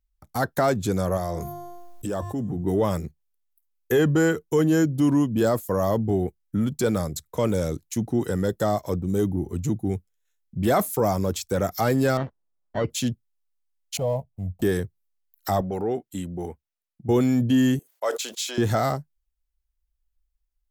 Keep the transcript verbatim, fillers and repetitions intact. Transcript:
aka General Yakubu Gowon, ebe onye duru Biafra bụ Lieutenant Colonel Chukwuemeka Odumegwu Ojukwu. Biafra nọchitere anya ọchịchọ nke agbụrụ Igbo bụ ndị ọchịchị ha